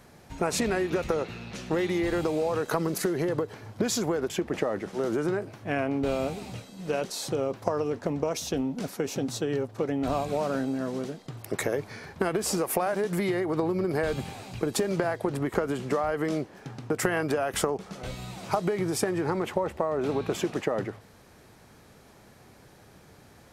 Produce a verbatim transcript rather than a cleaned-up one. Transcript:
Now, see, now you've got the radiator, the water coming through here, but this is where the supercharger lives, isn't it? And uh, that's uh, part of the combustion efficiency of putting the hot water in there with it. Okay. Now, this is a flathead V eight with aluminum head, but it's in backwards because it's driving the transaxle. Right. How big is this engine? How much horsepower is it with the supercharger?